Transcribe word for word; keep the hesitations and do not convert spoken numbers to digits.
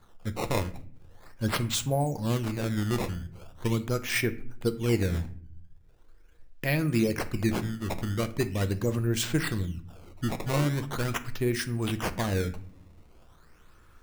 a tent, and some small army ammunition from a Dutch ship that lay there. And the expedition was conducted by the governor's fishermen, whose time of transportation was expired.